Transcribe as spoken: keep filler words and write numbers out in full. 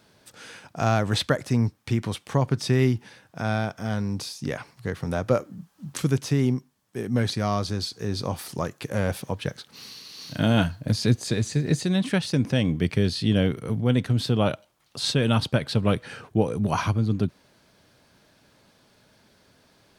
uh, respecting people's property, uh, and yeah, go from there. But for the team, it, mostly ours is is off like Earth objects. Ah, it's it's it's it's an interesting thing because, you know, when it comes to like certain aspects of like what what happens under